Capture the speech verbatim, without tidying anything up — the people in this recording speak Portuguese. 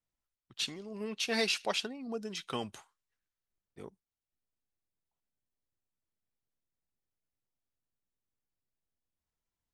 O time não, não tinha resposta nenhuma dentro de campo. Entendeu?